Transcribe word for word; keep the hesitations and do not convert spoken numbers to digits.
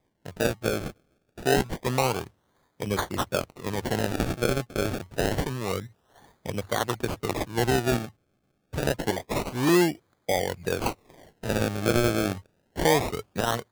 Hold the motor in this respect, and it's an anticipated balsam wood, and the fabric is supposed to literally penetrate through all of this, and literally pulse it. Now,